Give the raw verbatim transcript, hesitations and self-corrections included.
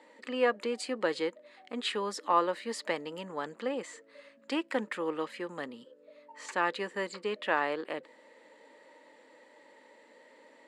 updates your budget and shows all of your spending in one place. Take control of your money. Start your thirty-day trial at